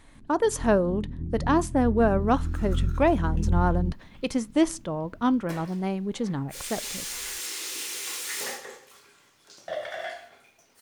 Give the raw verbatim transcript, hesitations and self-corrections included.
Others hold that as there were rough-coated greyhounds in Ireland, it is this dog under another name which is now accepted.